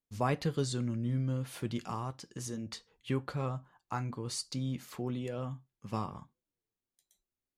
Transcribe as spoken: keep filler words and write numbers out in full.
Weitere Synonyme für die Art sind Yucca angustifolia var.